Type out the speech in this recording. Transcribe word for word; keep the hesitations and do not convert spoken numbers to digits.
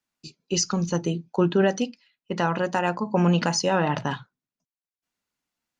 Hizkuntzatik, kulturatik, eta horretarako komunikazioa behar da.